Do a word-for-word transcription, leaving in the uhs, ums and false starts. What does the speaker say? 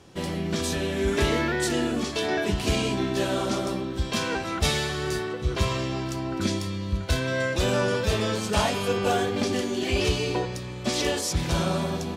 Enter into the kingdom. Well, there's life abundantly. Just come.